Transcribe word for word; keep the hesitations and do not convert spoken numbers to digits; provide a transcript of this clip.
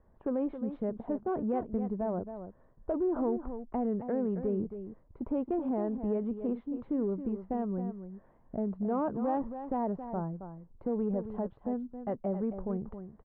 relationship has not yet been developed, but we hope, at an early date, to take in hand the education too of these families, and not rest satisfied till we have touched them at every point.